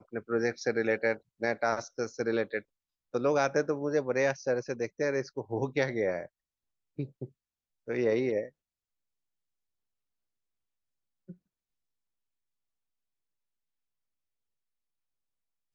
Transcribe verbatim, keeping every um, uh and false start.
अपने प्रोजेक्ट से रिलेटेड, नए टास्क से रिलेटेड, तो लोग आते हैं तो मुझे बड़े आश्चर्य से देखते हैं, अरे इसको हो क्या गया है। तो यही है।